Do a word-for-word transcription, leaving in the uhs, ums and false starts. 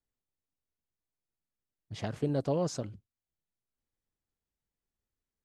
مش عارفين نتواصل.